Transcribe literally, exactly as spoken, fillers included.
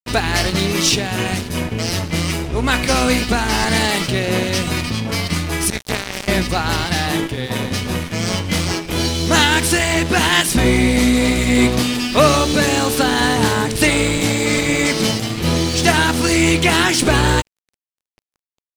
Bárnyiság, umakovi pánenky, szépen pánenky. Mag szépen szvík, opilták szép, s te fliegás bár.